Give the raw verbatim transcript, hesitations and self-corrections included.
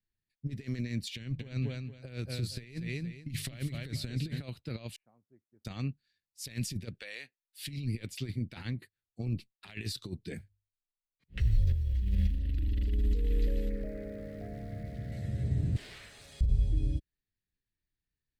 mit Eminenz Schönborn äh, zu sehen. Ich freue mich persönlich auch darauf. Dann seien Sie dabei. Vielen herzlichen Dank und alles Gute.